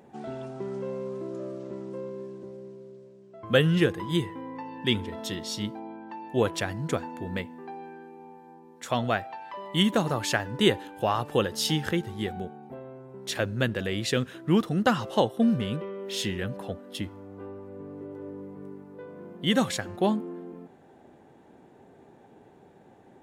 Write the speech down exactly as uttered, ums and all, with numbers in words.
闷热的夜令人窒息，我辗转不寐。窗外一道道闪电划破了漆黑的夜幕，沉闷的雷声如同大炮轰鸣，使人恐惧。一道闪光